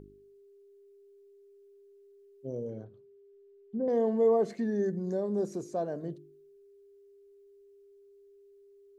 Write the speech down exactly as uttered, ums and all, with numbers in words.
É. Não, eu acho que não necessariamente